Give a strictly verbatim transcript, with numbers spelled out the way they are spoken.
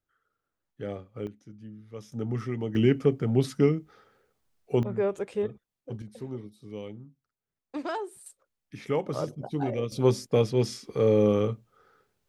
Ja, halt die was in der Muschel immer gelebt hat, der Muskel Oh und, Gott, okay. äh und die Zunge sozusagen. Was? Ich glaube, es Oh ist die Zunge, da nein. ist was da ist was, äh